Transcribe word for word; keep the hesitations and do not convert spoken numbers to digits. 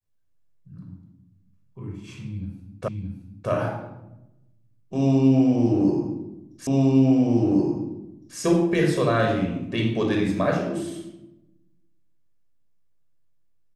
Tá. O, o seu personagem tem poderes mágicos?